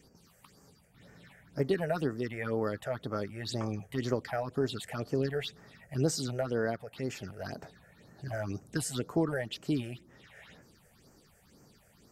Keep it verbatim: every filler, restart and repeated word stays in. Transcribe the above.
I did another video where I talked about using digital calipers as calculators, and this is another application of that. Um, this is a quarter inch key,